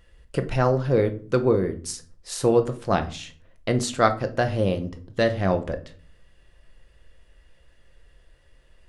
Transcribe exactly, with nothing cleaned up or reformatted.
Capel heard the words, saw the flash, and struck at the hand that held it.